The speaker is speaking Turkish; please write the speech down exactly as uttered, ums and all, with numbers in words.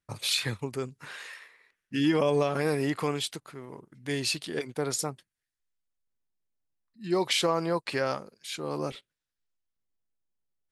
Bir şey oldun. İyi vallahi, aynen iyi konuştuk. Değişik, enteresan. Yok şu an yok ya şu aralar.